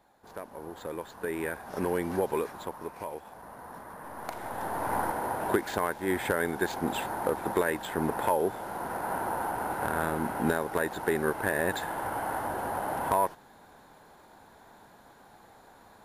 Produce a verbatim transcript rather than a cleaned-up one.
I've also lost the uh, annoying wobble at the top of the pole. Quick side view showing the distance of the blades from the pole. Um, now the blades have been repaired. Hard